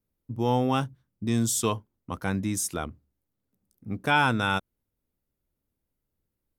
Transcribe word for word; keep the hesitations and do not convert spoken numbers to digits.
bụ ọnwa dị nsọ maka ndị Islam. Nke a na